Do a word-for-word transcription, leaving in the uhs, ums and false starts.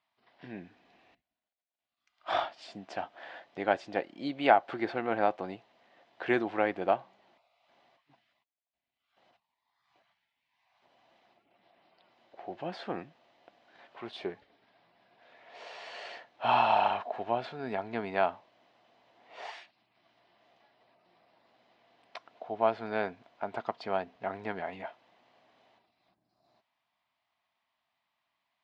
음. 하, 진짜 내가 진짜 입이 아프게 설명해놨더니 그래도 후라이드다? 고바순? 그렇지. 아, 고바순은 양념이냐? 고바순은 안타깝지만 양념이 아니야.